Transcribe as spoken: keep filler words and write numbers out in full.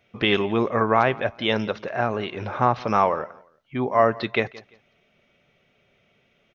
Bill will arrive at the end of the alley in half an hour. You are to get